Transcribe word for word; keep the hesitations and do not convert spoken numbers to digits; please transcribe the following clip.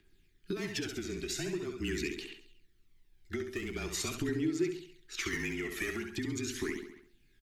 Life just isn't the same without music. Good thing about software music, streaming your favorite tunes is free.